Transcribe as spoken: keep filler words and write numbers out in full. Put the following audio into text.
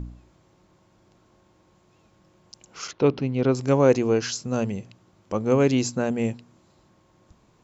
что ты не разговариваешь с нами поговори с нами